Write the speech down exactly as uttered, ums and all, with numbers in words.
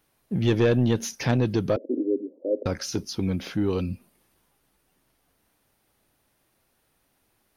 Wir werden jetzt keine Debatte über die Freitagssitzungen führen.